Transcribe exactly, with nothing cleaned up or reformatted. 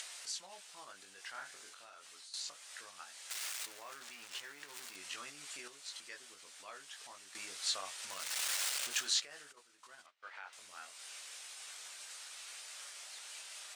The small pond in the track of the cloud was sucked dry, the water being carried over the adjoining fields together with a large quantity of soft mud, which was scattered over the ground for half a mile.